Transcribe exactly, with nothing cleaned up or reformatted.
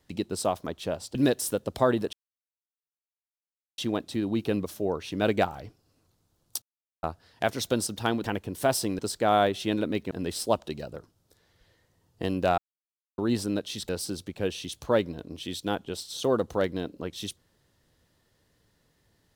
to get this off my chest. Admits that the party that she went to the weekend before, she met a guy. Uh, after spending some time with kind of confessing that this guy, she ended up making, and they slept together. And uh, the reason that she's this is because she's pregnant, and she's not just sort of pregnant, like she's